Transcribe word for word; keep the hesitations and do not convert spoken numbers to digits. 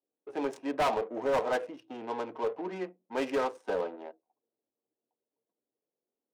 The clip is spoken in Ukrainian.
цими слідами у географічній номенклатурі межі розселення.